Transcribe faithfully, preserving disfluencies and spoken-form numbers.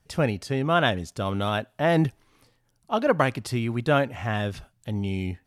twenty-two. My name is Dom Knight, and I've got to break it to you, we don't have a new